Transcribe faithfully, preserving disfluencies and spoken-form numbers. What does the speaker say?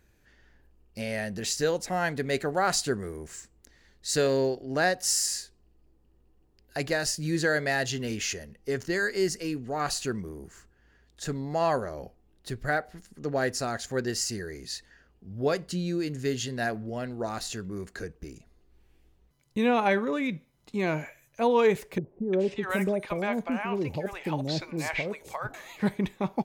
And there's still time to make a roster move. So let's, I guess, use our imagination. If there is a roster move tomorrow to prep the White Sox for this series, what do you envision that one roster move could be? You know, I really, you know, Eloy could theoretically, theoretically come back, come back but I don't think it really helps in National Park right now.